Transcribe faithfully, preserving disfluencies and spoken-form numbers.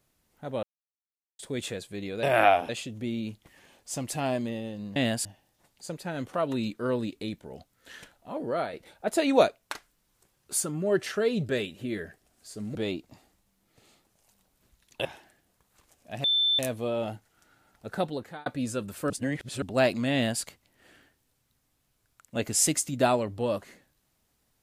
How about toy chest video? That, ah. that should be sometime in, yes, sometime probably early April. All right. I tell you what, some more trade bait here. Some more bait. I have uh, a couple of copies of the first Black Mask. Like a sixty dollar book.